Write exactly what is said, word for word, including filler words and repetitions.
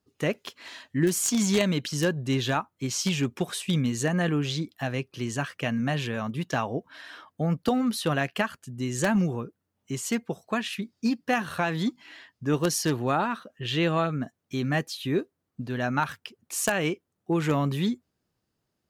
tech, le sixième épisode déjà, et si je poursuis mes analogies avec les arcanes majeurs du tarot, on tombe sur la carte des amoureux, et c'est pourquoi je suis hyper ravi de recevoir Jérôme et Mathieu de la marque Tsae aujourd'hui